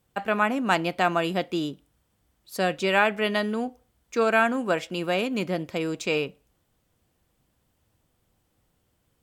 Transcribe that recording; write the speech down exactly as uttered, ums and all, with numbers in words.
આ પ્રમાણે માન્યતા મળી હતી. સર જેરાર્ડ બ્રેનનનું ચોરાણું વર્ષની વયે નિધન થયું છે.